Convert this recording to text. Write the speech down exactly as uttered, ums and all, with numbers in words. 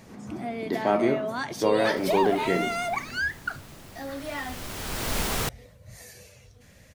DeFabio, Dora, and Golden Peony.